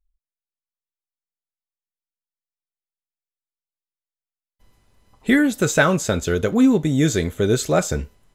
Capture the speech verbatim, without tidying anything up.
Here's the sound sensor that we will be using for this lesson.